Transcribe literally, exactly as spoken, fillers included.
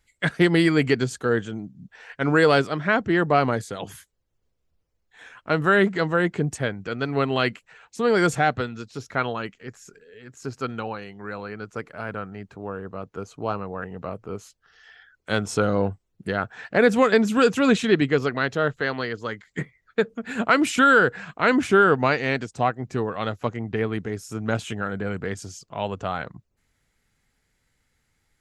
I immediately get discouraged and, and realize I'm happier by myself. I'm very, I'm very content. And then when like something like this happens, it's just kind of like, it's, it's just annoying really. And it's like, I don't need to worry about this. Why am I worrying about this? And so, yeah. And it's one, and it's, re- it's really shitty because like my entire family is like, I'm sure, I'm sure my aunt is talking to her on a fucking daily basis and messaging her on a daily basis all the time.